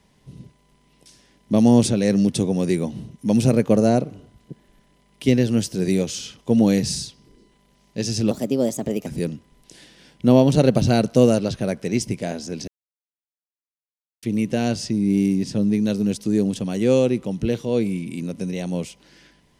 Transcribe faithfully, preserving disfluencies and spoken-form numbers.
Vamos a leer mucho, como digo. Vamos a recordar quién es nuestro Dios, cómo es. Ese es el objetivo de esta predicación. No vamos a repasar todas las características del Señor, infinitas y son dignas de un estudio mucho mayor y complejo y, y no tendríamos